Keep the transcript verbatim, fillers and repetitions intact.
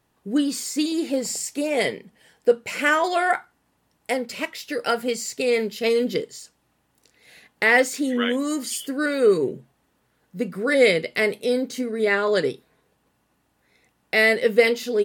We see his skin. The pallor and texture of his skin changes as he right. moves through the grid and into reality, and eventually